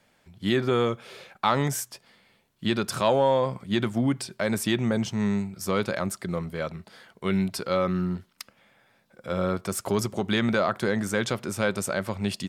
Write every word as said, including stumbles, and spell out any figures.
Jede Angst, jede Trauer, jede Wut eines jeden Menschen sollte ernst genommen werden. Und ähm, äh, das große Problem der aktuellen Gesellschaft ist halt, dass einfach nicht die